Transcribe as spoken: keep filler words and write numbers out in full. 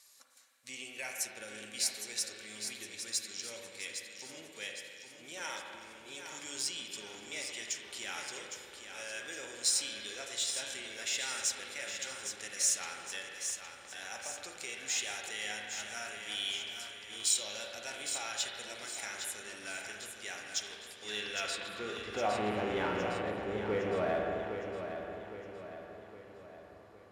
Vi ringrazio per aver visto questo primo video di questo gioco che comunque mi ha incuriosito, mi è piaciucchiato, eh, ve lo consiglio, dateci, dategli una chance perché è un gioco interessante, eh, a patto che riusciate a, a darvi, non so, a, a darvi pace per la mancanza del, del doppiaggio o della sottotitolazione italiana, ecco, quello è.